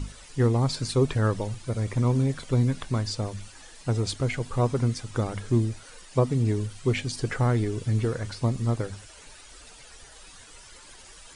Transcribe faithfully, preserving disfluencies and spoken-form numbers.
Your loss is so terrible that I can only explain it to myself as a special providence of God who, loving you, wishes to try you and your excellent mother.